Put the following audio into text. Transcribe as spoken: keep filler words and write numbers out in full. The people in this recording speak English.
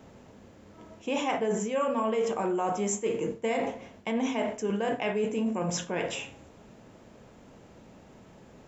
He had a zero knowledge on logistics then and had to learn everything from scratch.